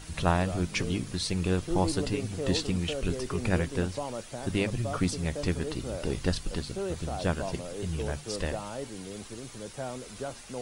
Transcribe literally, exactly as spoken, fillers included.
Client will tribute the singer positing distinguished political characters to the ever-increasing activity, the despotism of the majority in the United States.